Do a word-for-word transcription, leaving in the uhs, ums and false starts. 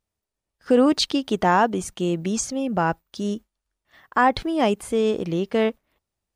خروج کی کتاب اس کے بیسویں باب کی آٹھویں آیت سے لے کر